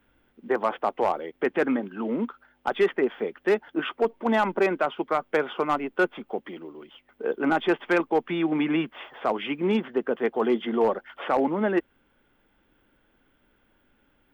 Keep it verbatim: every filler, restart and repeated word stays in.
devastatoare. Pe termen lung, aceste efecte își pot pune amprenta asupra personalității copilului. În acest fel, copiii umiliți sau jigniți de către colegii lor sau în unele